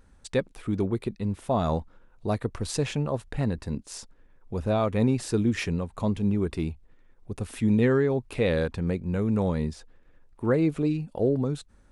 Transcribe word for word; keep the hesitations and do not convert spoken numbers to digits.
stepped through the wicket in file like a procession of penitents, without any solution of continuity, with a funereal care to make no noise, gravely, almost